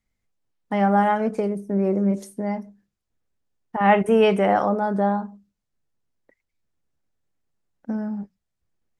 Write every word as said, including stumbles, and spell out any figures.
Hay Allah rahmet eylesin diyelim hepsine. Ferdi'ye de ona da. Hı.